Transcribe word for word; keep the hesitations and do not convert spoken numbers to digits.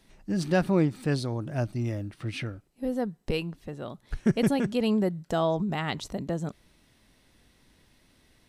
This definitely fizzled at the end, for sure. It was a big fizzle. It's like getting the dull match that doesn't...